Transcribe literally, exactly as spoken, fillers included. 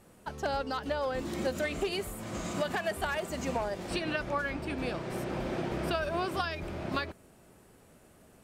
Hot tub, not knowing. The three piece, what kind of size did you want? She ended up ordering two meals. So it was like, my